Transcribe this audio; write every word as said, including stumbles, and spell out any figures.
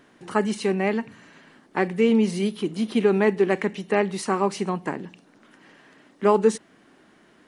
traditionnelle Agde Emizik, dix kilomètres de la capitale du Sahara occidental. Lors de